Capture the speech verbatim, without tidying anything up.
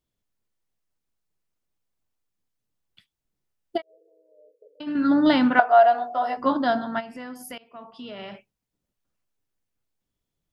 Não lembro agora, não tô recordando, mas eu sei qual que é.